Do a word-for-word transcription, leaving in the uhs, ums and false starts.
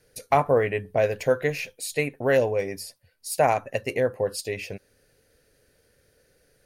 operated by the Turkish State Railways stop at the airport station.